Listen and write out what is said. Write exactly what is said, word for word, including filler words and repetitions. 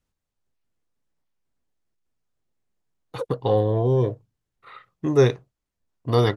어, 근데 난